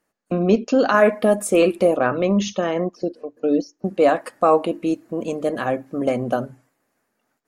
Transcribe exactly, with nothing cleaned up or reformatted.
Im Mittelalter zählte Rammingstein zu den größten Bergbaugebieten in den Alpenländern.